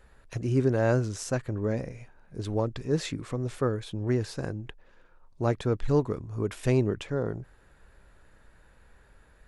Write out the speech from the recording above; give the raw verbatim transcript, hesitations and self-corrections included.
And even as the second ray is wont to issue from the first and reascend, like to a pilgrim who would fain return,